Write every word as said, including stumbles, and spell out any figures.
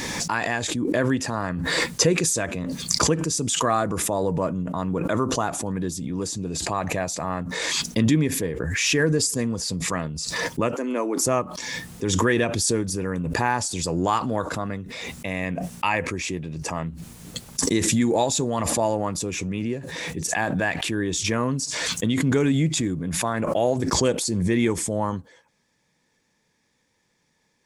I ask you every time, take a second, click the subscribe or follow button on whatever platform it is that you listen to this podcast on, and do me a favor, share this thing with some friends. Let them know what's up. There's great episodes that are in the past. There's a lot more coming, and I appreciate it a ton. If you also want to follow on social media, it's at That Curious Jones, and you can go to YouTube and find all the clips in video form